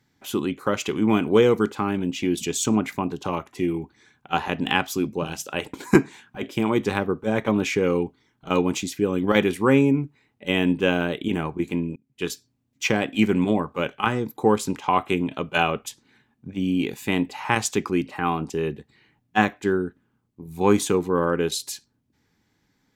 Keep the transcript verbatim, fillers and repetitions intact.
absolutely crushed it. We went way over time, and she was just so much fun to talk to. I uh, had an absolute blast. I I can't wait to have her back on the show uh, when she's feeling right as rain, and uh, you know, we can just chat even more. But I, of course, am talking about the fantastically talented actor, voiceover artist,